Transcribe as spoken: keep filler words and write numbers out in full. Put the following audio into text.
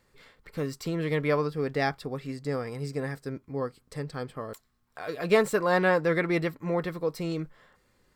because teams are going to be able to adapt to what he's doing, and he's going to have to work ten times harder. Against Atlanta, they're going to be a diff- more difficult team.